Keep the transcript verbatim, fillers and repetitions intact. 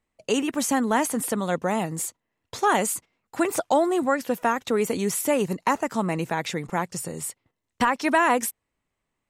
eighty percent less than similar brands. Plus, Quince only works with factories that use safe and ethical manufacturing practices. Pack your bags